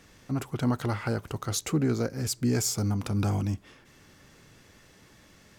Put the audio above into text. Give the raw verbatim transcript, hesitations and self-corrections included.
Anatukuletea makala haya kutoka studio za S B S na mtandaoni.